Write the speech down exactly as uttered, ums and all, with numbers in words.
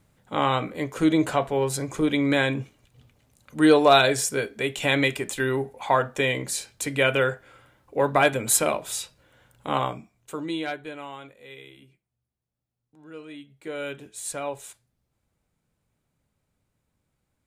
um, including couples, including men, realize that they can make it through hard things together or by themselves. Um, for me, I've been on a really good self